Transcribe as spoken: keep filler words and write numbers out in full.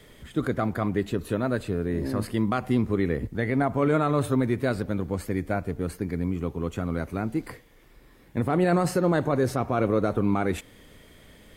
Știu că te-am cam decepționat, dar ce s-au schimbat timpurile. De când Napoleon al nostru meditează pentru posteritate pe o stâncă din mijlocul Oceanului Atlantic, în familia noastră nu mai poate să apară vreodată un mare